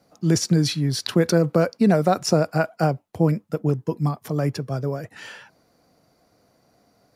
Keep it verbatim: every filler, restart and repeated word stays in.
listeners use Twitter, but, you know, that's a, a, a point that we'll bookmark for later, by the way.